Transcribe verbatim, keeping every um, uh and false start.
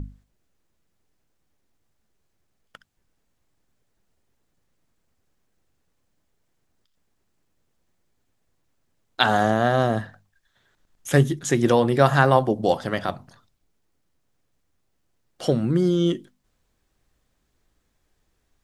อ่าเซกิเซกิโรนี่ก็ห้ารอบบวกบวกใช่ไหมครับผมมี